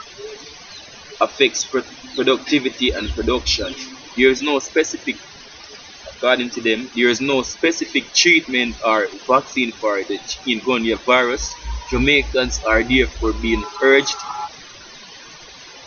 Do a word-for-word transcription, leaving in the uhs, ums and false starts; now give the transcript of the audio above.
affects pro productivity and production. There is no specific, according to them, there is no specific treatment or vaccine for the chikungunya virus. Jamaicans are therefore being urged